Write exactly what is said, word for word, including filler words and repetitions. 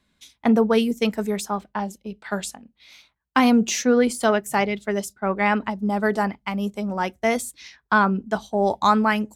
and the way you think of yourself as a person. I am truly so excited for this program. I've never done anything like this. Um, the whole online